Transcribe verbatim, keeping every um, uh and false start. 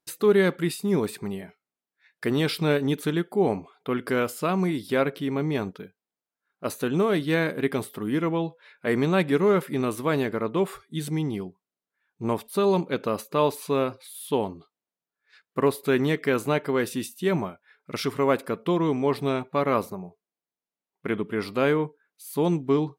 История приснилась мне. Конечно, не целиком, только самые яркие моменты. Остальное я реконструировал, а имена героев и названия городов изменил. Но в целом это остался сон. Просто некая знаковая система, расшифровать которую можно по-разному. Предупреждаю, сон был